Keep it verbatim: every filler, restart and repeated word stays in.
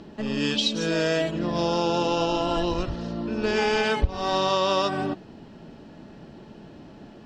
Mi Señor, levanta.